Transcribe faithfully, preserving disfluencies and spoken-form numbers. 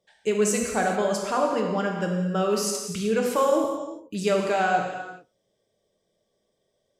It was incredible. It was probably one of the most beautiful yoga